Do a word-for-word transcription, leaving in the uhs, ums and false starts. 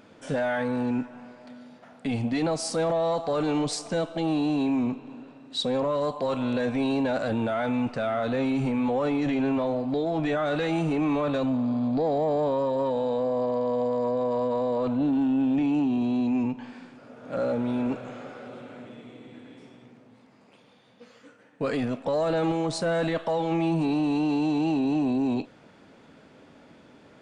نستعين اهدنا الصراط المستقيم صراط الذين أنعمت عليهم غير المغضوب عليهم ولا الضالين آمين. وإذ قال موسى لقومه